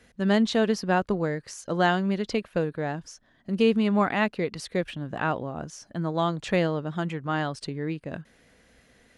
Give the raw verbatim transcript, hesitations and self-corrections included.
The men showed us about the works, allowing me to take photographs, and gave me a more accurate description of the outlaws and the long trail of a hundred miles to Eureka.